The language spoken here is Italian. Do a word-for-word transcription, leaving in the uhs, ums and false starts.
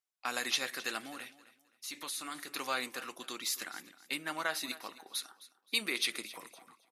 Alla ricerca dell'amore si possono anche trovare interlocutori strani e innamorarsi di qualcosa, invece che di qualcuno.